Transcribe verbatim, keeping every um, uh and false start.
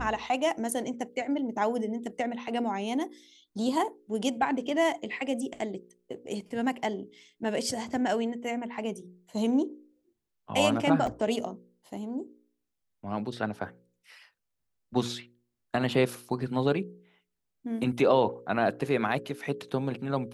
على حاجة مثلا انت بتعمل متعود ان انت بتعمل حاجة معينة ليها، وجيت بعد كده الحاجة دي قلت، اهتمامك قل، ما بقتش تهتم قوي ان انت تعمل الحاجة دي، فاهمني؟ اه ايا انا كان بقى فاهم. الطريقة، فاهمني؟ ما هو بص انا فاهم. بصي، انا شايف وجهة نظري. مم. انت اه انا اتفق معاكي في حته، هما الاثنين لو